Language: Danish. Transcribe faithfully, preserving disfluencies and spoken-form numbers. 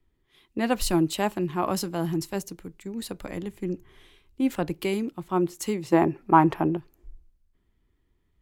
Netop Sean Chaffin har også været hans faste producer på alle film, lige fra The Game og frem til tv-serien Mindhunter.